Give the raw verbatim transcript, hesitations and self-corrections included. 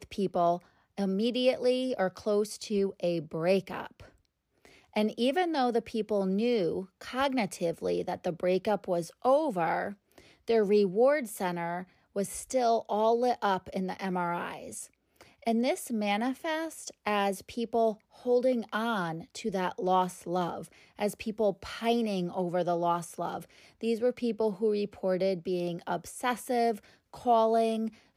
people immediately or close to a breakup. And even though the people knew cognitively that the breakup was over, their reward center was still all lit up in the M R Is. And this manifests as people holding on to that lost love, as people pining over the lost love. These were people who reported being obsessive, calling,